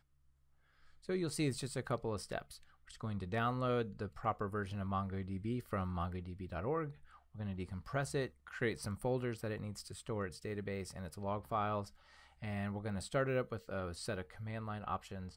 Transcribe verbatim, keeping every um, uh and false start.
So you'll see it's just a couple of steps. We're just going to download the proper version of MongoDB from mongodb dot org. We're going to decompress it, create some folders that it needs to store its database and its log files, and we're going to start it up with a set of command line options